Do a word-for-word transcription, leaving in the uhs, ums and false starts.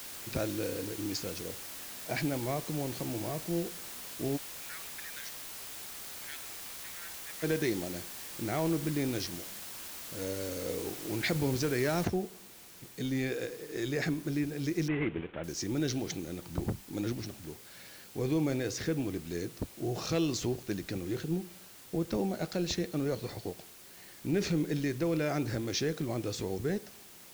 نتاع الميساج. احنا معاكم ونخموا معاكم و لدي معناها نعاونوا باللي نجموا أه ونحبهم زاد يعرفوا اللي اللي اللي اللي عيب اللي قاعد يصير ما نجموش نقبلوه ما نجموش نقبلوه. وهذوما ناس خدموا البلاد وخلصوا وقت اللي كانوا يخدموا وتو ما اقل شيء انه ياخذوا حقوقهم. نفهم اللي الدوله عندها مشاكل وعندها صعوبات